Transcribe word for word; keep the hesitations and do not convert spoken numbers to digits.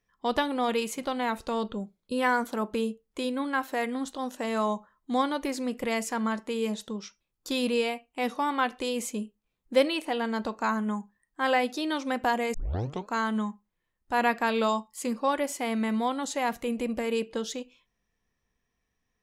Όταν γνωρίσει τον εαυτό του, οι άνθρωποι τείνουν να φέρνουν στον Θεό μόνο τις μικρές αμαρτίες τους. «Κύριε, έχω αμαρτήσει. Δεν ήθελα να το κάνω, αλλά Εκείνος με παρέσυρε να το κάνω. Παρακαλώ, συγχώρεσέ με μόνο σε αυτήν την περίπτωση